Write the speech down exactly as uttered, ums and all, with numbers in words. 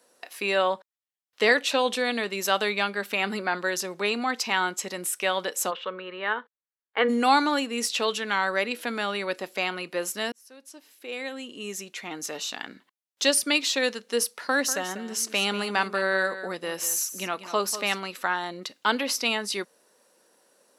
feel their children or these other younger family members are way more talented and skilled at social media. And normally these children are already familiar with the family business, so it's a fairly easy transition. Just make sure that this person, person this family, family member, member or this, this you know, you know close, close family friend understands your